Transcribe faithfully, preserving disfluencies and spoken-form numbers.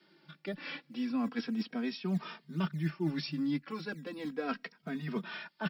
Dix ans après sa disparition, Marc Dufaux vous signez Close Up Daniel Dark, un livre